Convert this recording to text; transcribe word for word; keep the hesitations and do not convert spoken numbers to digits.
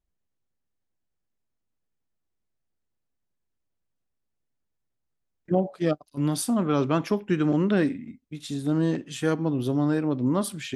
Yok ya, anlatsana biraz. Ben çok duydum onu da hiç izlemeye şey yapmadım. Zaman ayırmadım. Nasıl bir şey?